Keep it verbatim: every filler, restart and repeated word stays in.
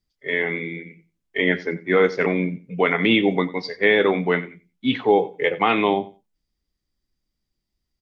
en, en el sentido de ser un buen amigo, un buen consejero, un buen hijo, hermano.